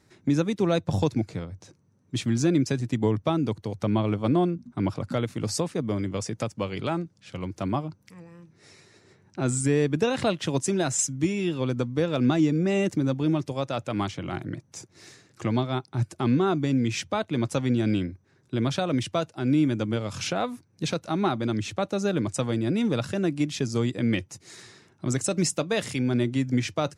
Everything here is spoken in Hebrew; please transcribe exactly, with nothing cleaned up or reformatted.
מזווית אולי פחות מוכרת. בשביל זה נמצאת איתי באולפן דוקטור תמר לבנון, המחלקה לפילוסופיה באוניברסיטת בר אילן. שלום תמר. אז בדרך כלל כשרוצים להסביר או לדבר על מהי אמת, מדברים על תורת ההתאמה של האמת. כלומר, ההתאמה בין משפט למצב עניינים. למשל, המשפט אני מדבר עכשיו, יש התאמה בין המשפט הזה למצב העניינים, ולכן נגיד שזוהי אמת. אבל זה קצת מסתבך אם אני אגיד משפט